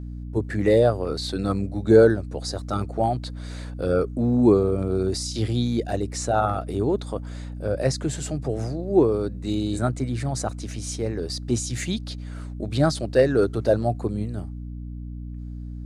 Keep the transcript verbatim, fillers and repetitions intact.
populaires euh, se nomment Google pour certains quants euh, ou euh, Siri, Alexa et autres. Euh, est-ce que ce sont pour vous euh, des intelligences artificielles spécifiques ou bien sont-elles totalement communes ?